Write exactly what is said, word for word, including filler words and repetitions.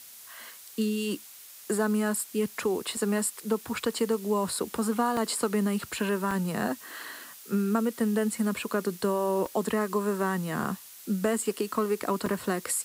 i zamiast je czuć, zamiast dopuszczać je do głosu, pozwalać sobie na ich przeżywanie, mamy tendencję na przykład do odreagowywania bez jakiejkolwiek autorefleksji.